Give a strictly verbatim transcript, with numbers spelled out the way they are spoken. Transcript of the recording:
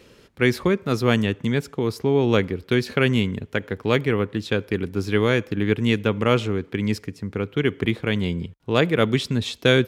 Происходит название от немецкого слова «лагер», то есть хранение, так как лагер, в отличие от эля, дозревает или вернее дображивает при низкой температуре при хранении. Лагер обычно считают